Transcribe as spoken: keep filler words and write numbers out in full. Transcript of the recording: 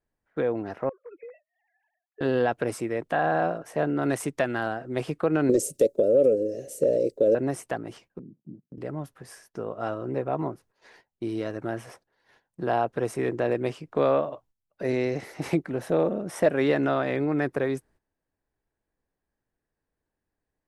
fue un error. La presidenta, o sea, no necesita nada. México no necesita Ecuador, o sea, Ecuador necesita México. Digamos, pues, do- ¿a dónde vamos? Y además, la presidenta de México eh, incluso se ríe, ¿no? En una entrevista